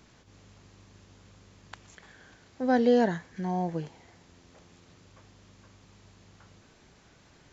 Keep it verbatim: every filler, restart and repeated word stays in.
валера новый